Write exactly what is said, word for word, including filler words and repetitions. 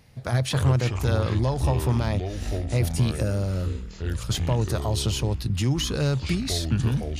Hij heeft zeg maar dat uh, logo van mij heeft hij uh, gespoten als een soort juice uh, piece. Mm-hmm.